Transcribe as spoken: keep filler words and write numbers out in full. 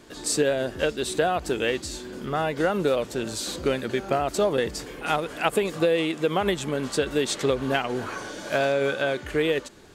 It's, uh, at the start of it, my granddaughter's going to be part of it. I, I think the, the management at this club now uh, uh, create